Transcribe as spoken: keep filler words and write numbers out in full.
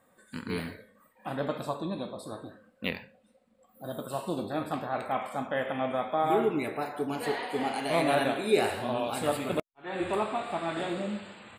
Mm-hmm. Ada batas waktunya nggak Pak suratnya? Iya. Yeah. Ada batas waktu nggak, misalnya sampai hari Kap, sampai tanggal berapa? Belum ya Pak, cuma cuma ada oh, edaran iya. Oh, surat itu ada yang ditolak Pak karena dia umum.